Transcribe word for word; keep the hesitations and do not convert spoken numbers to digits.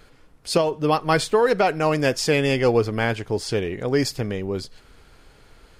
So the, my story about knowing that San Diego was a magical city, at least to me, was